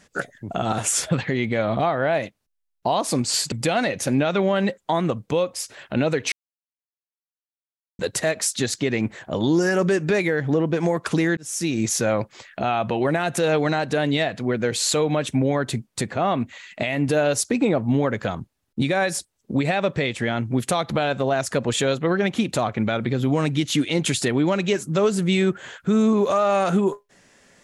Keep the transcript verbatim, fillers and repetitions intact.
Uh, so there you go. All right. Awesome. Done it. Another one on the books. Another. Tr- the text just getting a little bit bigger, a little bit more clear to see. So, uh, but we're not, uh, we're not done yet, where there's so much more to, to come. And uh, speaking of more to come, you guys, we have a Patreon. We've talked about it the last couple of shows, but we're going to keep talking about it because we want to get you interested. We want to get those of you who, uh, who